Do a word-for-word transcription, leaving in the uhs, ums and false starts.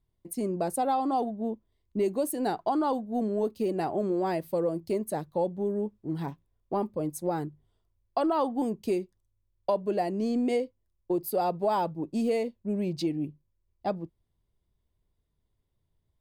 nineteen gbasara ọnụọgụgụ na-egosi na ọnụọgụgụ ụmụnwoke na ụmụnwaanyị fọrọ nke nta ka ọ bụrụ nha one point one. Ọnụọgụgụ nke ọbụla n'ime otu abụọ a bụ ihe ruru ijeri, ya bụ